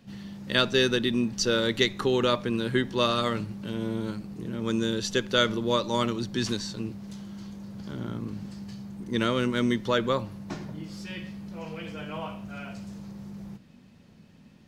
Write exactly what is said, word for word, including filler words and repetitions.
out there. They didn't uh, get caught up in the hoopla, and uh, you know, when they stepped over the white line, it was business, and um, you know, and, and we played well. You said on Wednesday night uh,